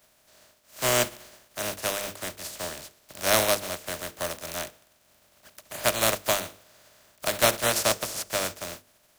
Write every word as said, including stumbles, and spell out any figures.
food, and telling creepy stories. That was my favorite part of the night. I had a lot of fun. I got dressed up as a skeleton,